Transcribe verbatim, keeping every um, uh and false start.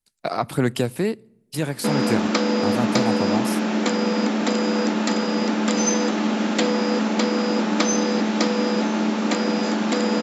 Après le café, direction le terrain. À vingt heures, on commence.